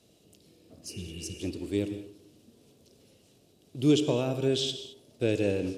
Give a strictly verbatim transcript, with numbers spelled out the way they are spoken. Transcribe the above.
senhor Vice-Presidente do Governo, duas palavras para